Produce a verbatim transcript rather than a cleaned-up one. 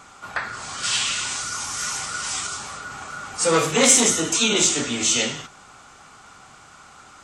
So if this is the t-distribution,